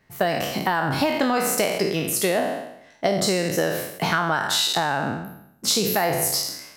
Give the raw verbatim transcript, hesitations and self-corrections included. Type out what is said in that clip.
think, um, had the most stacked against her in terms of how much um, she faced